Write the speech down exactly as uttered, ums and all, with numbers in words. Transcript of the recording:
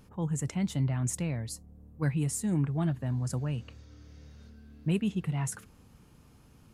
pull his attention downstairs, where he assumed one of them was awake. Maybe he could ask